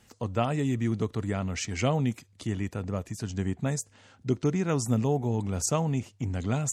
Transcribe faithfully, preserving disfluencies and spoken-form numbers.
oddaje je bil dr. Janoš Ježovnik, ki je leta dva tisoč devetnajst doktoriral z nalogo o glasovnih in naglasnih